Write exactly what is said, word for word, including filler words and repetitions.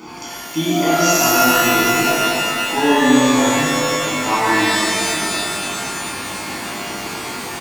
T S